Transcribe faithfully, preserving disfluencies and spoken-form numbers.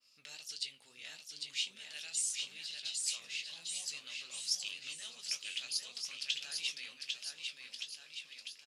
Bardzo dziękuję. Bardzo musimy teraz powiedzieć coś o mowie noblowskiej. Minęło trochę czasu, odkąd czytaliśmy ją, czytaliśmy ją, czytaliśmy ją.